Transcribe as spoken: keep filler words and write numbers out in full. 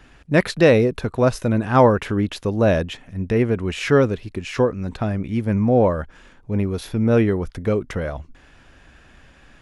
Next day it took less than an hour to reach the ledge, and David was sure that he could shorten the time even more when he was familiar with the goat trail.